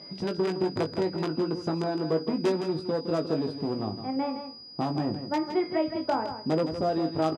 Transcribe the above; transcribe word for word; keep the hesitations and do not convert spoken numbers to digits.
ఇచ్చినటువంటి ప్రత్యేకమైనటువంటి సమయాన్ని బట్టి దేవునికి స్తోత్రాలు చెల్లిస్తూ ఉన్నాం. ఆమేన్. Once we pray to God. మరొకసారి